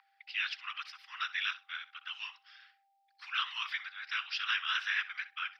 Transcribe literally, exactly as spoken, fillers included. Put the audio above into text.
מקריית שמונה בצפון עד אילת בדרום, כולם אוהבים את בית"ר ירושלים, אז היה באמת